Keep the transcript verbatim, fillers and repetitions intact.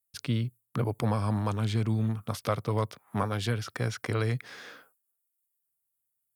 nebo pomáhám manažerům nastartovat manažerské skilly